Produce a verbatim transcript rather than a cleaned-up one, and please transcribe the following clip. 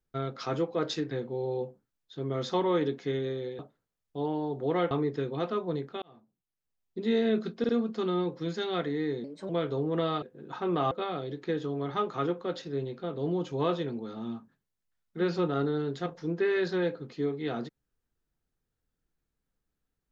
가족같이 되고 정말 서로 이렇게 어 뭐랄 마음이 되고 하다 보니까 이제 그때부터는 군 생활이 정말 너무나 한 마가 이렇게 정말 한 가족같이 되니까 너무 좋아지는 거야. 그래서 나는 참 군대에서의 그 기억이 아직